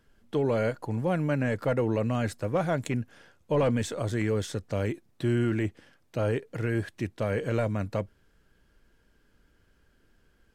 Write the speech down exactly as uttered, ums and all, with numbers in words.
tulee, kun vain menee kadulla naista vähänkin olemisasioissa tai tyyli tai ryhti tai elämäntapa.